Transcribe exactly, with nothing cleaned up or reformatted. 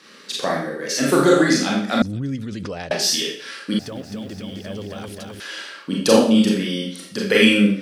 primary race, and for good reason. I'm, I'm really, really glad to see it. We don't need to be at the left. We don't need to be debating